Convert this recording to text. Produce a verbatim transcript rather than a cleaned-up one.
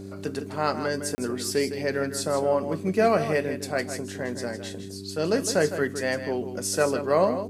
the departments and the receipt header and so on, we can go ahead and take some transactions. So let's say, for example, a salad roll.